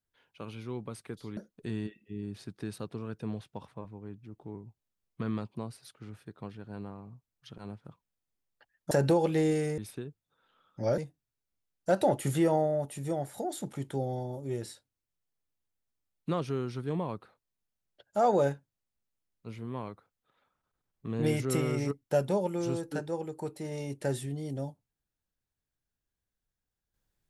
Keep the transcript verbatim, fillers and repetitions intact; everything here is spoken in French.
Genre, j'ai joué au basket au lycée et, et c'était, ça a toujours été mon sport favori. Du coup, même maintenant, c'est ce que je fais quand j'ai rien à, j'ai rien à faire. T'adores les... Lycée, Ouais. Attends, tu vis en, tu vis en France ou plutôt en U S? non, je, je vis au Maroc. Ah ouais. Je vis au Maroc. Mais Mais je, je, t'es, t'adores je le, sais, t'adores le côté États-Unis, non?